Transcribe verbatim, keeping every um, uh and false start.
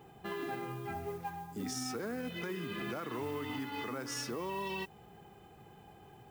И с этой дороги просек